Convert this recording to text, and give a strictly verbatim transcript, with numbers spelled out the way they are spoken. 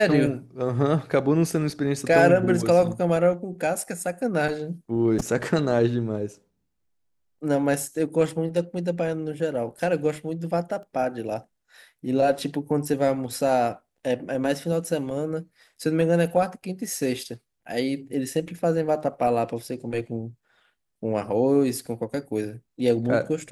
Sério? Então, aham, acabou não sendo uma experiência tão Caramba, eles boa colocam assim. camarão com casca, é sacanagem. Foi sacanagem demais. Não, mas eu gosto muito da comida baiana no geral. Cara, eu gosto muito do vatapá de lá. E lá, tipo, quando você vai almoçar, é, é mais final de semana. Se eu não me engano, é quarta, quinta e sexta. Aí eles sempre fazem vatapá lá pra você comer com, com arroz, com qualquer coisa. E é muito Cara, gostoso.